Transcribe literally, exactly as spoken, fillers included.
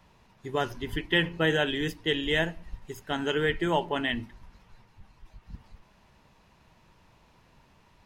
He was defeated by Louis Tellier, his Conservative opponent.